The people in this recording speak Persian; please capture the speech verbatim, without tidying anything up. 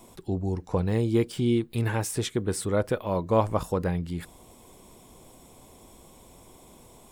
عبور کنه، یکی این هستش که به صورت آگاه و خودانگیخته